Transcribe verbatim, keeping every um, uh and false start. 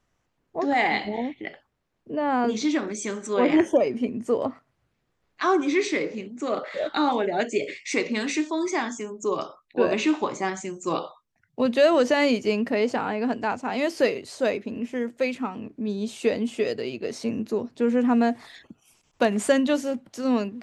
我可对，能那你是什么星座呀？我是水瓶座。哦，你是水瓶座。对哦，我了解，水瓶是风象星座，我们对，是火象星座。我觉得我现在已经可以想到一个很大差，因为水水瓶是非常迷玄学的一个星座，就是他们本身就是这种